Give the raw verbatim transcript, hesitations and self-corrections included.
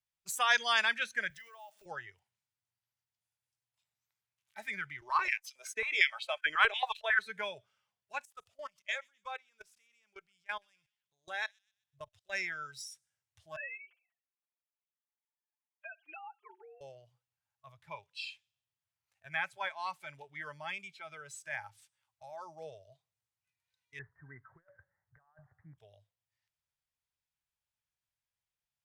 the sideline. I'm just going to do it all for you. I think there'd be riots in the stadium or something, right? All the players would go, what's the point? Everybody in the stadium would be yelling, let the players play. That's not the role of a coach. And that's why often what we remind each other as staff, our role is to equip God's people